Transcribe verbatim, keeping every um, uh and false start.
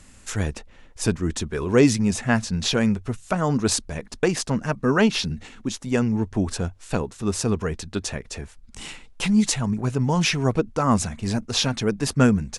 "Fred," said Rouletabille, raising his hat and showing the profound respect based on admiration which the young reporter felt for the celebrated detective, "can you tell me whether Monsieur Robert Darzac is at the chateau at this moment?"